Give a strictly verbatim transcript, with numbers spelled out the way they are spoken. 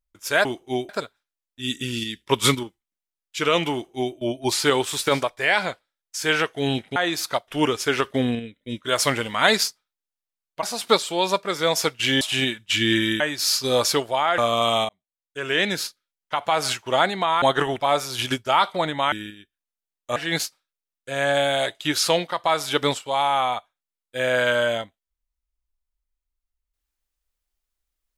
etcétera. E, e produzindo, tirando o, o, o seu sustento da terra, seja com mais captura, seja com, com criação de animais, para essas pessoas a presença de, de, de mais uh, selvagens, uh, helenes, capazes de curar animais, agricultores capazes de lidar com animais, uh, é, que são capazes de abençoar é,